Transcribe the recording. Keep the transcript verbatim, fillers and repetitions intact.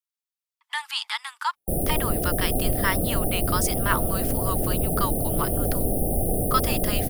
Đơn vị đã nâng cấp, thay đổi và cải tiến khá nhiều để có diện mạo mới phù hợp với nhu cầu của mọi ngư thủ. Có thể thấy